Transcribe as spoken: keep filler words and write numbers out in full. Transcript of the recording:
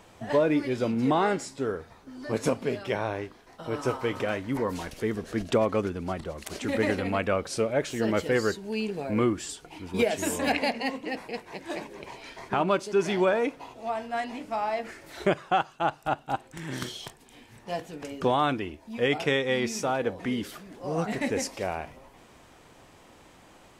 Buddy is a monster. What's up, big guy? What's up, big guy? You are my favorite big dog other than my dog, but you're bigger than my dog. So actually, you're my favorite moose. Is what yes. You are. How much does he weigh? one ninety-five. That's amazing. Blondie, a k a side of beef. Look at this guy.